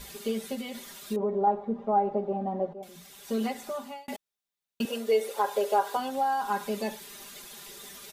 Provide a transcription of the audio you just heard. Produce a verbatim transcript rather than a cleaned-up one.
tasted it, you would like to try it again and again. So let's go ahead and making this atte ka halwa, atte ka